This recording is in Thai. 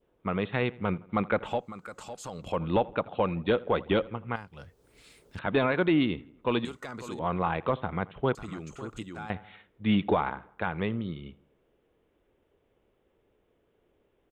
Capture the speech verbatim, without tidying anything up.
มันไม่ใช่มันมันกระทบมันกระทบส่งผลลบกับคนเยอะกว่าเยอะมากๆเลยนะครับอย่างไรก็ดีกลยุทธ์การไปสู่ออนไลน์ก็สามารถช่วยพยุงช่วยพยุงได้ดีกว่าการไม่มี